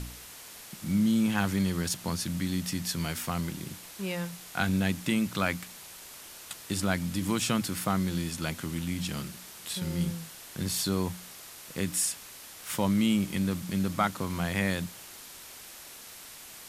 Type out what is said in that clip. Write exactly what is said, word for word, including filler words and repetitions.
me having a responsibility to my family. Yeah. And I think like it's like devotion to family is like a religion to mm. me. And so it's for me in the in the back of my head,